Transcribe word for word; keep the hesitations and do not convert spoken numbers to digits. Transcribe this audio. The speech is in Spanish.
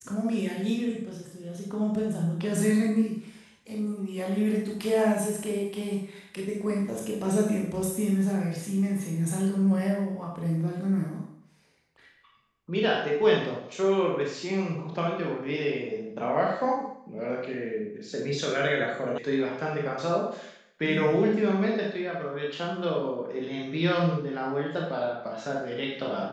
como mi día libre, y pues estoy así como pensando qué hacer en mi, en mi día libre. ¿Tú qué haces? ¿Qué, qué, qué te cuentas? ¿Qué pasatiempos tienes? A ver si me enseñas algo nuevo o aprendo algo nuevo. Mira, te cuento, yo recién justamente volví de trabajo, la verdad que se me hizo larga la jornada, estoy bastante cansado, pero Ujú. últimamente estoy aprovechando el envión de la vuelta para pasar directo a,